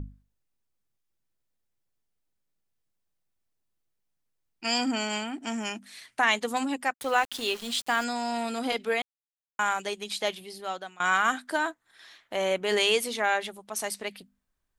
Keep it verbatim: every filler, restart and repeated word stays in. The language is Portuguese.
Uhum, uhum. Tá, então vamos recapitular aqui. A gente está no, no rebrand da da identidade visual da marca. É, beleza, já, já vou passar isso para aqui